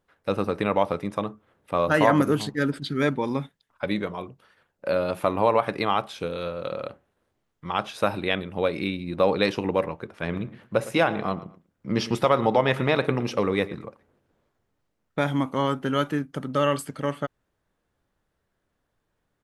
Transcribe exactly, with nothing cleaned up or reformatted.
تلاتة وتلاتين اربعة وتلاتين سنه، لا يا عم فصعب ما ان تقولش هو. كده، لسه شباب والله. حبيبي يا معلم. آه، فاللي هو الواحد ايه ما عادش آه، ما عادش سهل يعني ان هو ايه يدور يلاقي شغل بره وكده، فاهمني؟ بس يعني آه، مش مستبعد الموضوع مية في المية، لكنه مش اولوياتي دلوقتي. فاهمك اه، دلوقتي انت بتدور على استقرار.